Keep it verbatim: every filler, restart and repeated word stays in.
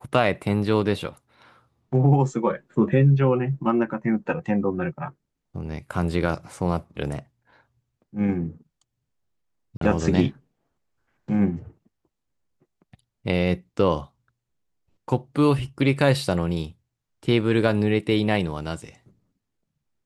答え天井でしょ。おー、すごい。そう、天井ね。真ん中点打ったら天井になるから。そうね、漢字がそうなってるね。うん。なじゃあ次。るほどね。うん。えーっと、コップをひっくり返したのに、テーブルが濡れていないのはなぜ？